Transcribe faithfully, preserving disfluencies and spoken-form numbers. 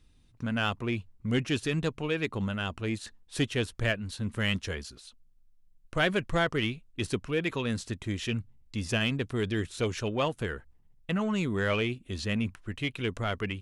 monopoly merges into political monopolies such as patents and franchises. Private property is a political institution designed to further social welfare, and only rarely is any particular property